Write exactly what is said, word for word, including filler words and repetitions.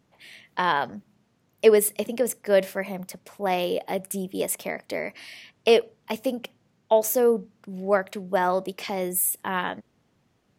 um, it was, I think it was good for him to play a devious character. It, I think, also worked well because um,